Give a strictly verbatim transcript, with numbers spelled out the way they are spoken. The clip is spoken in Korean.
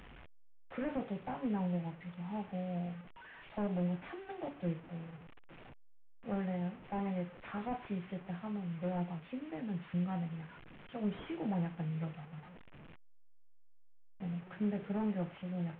그래서 더 땀이 난 것 같기도 하고 저는 너무 참는 것도 있고 원래 만약에 다 같이 있을 때 하면 이러다가 힘들면 중간에 그냥 조금 쉬고 막 약간 이러잖아. 어, 근데 그런 게 없어서 약간